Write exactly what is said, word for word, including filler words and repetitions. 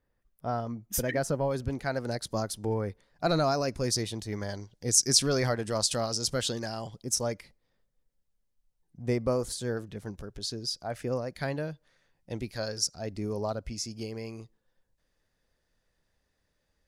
Um, but I guess I've always been kind of an Xbox boy. I don't know. I like PlayStation too, man. It's it's really hard to draw straws, especially now. It's like they both serve different purposes, I feel like, kind of. And because I do a lot of P C gaming,